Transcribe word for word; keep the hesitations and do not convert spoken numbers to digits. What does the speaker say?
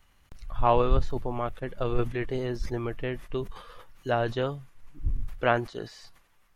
However, supermarket availability is limited to larger branches.